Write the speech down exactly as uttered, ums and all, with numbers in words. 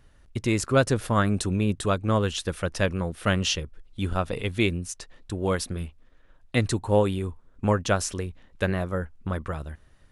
It is gratifying to me to acknowledge the fraternal friendship you have evinced towards me, and to call you, more justly than ever, my brother.